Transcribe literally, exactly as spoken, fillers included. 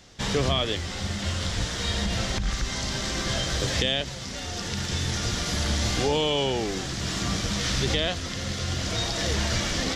Too hardy. Ok. Wow. C'est clair?